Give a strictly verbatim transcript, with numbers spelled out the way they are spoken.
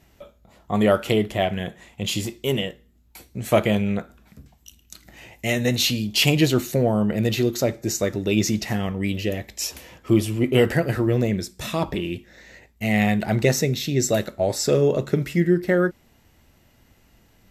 on the arcade cabinet, and she's in it, and fucking, and then she changes her form, and then she looks like this like lazy town reject who's re- apparently her real name is Poppy, and I'm guessing she is like also a computer character.